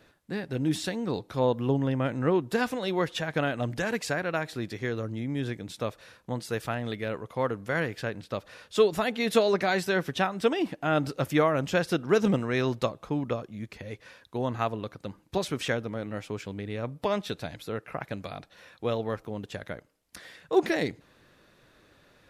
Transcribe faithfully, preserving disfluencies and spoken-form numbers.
the, the new single called Lonely Mountain Road. Definitely worth checking out, and I'm dead excited actually to hear their new music and stuff once they finally get it recorded. Very exciting stuff. So thank you to all the guys there for chatting to me, and if you are interested, rhythm and rail dot co dot uk. Go and have a look at them. Plus we've shared them out on our social media a bunch of times. They're a cracking band. Well worth going to check out. Okay.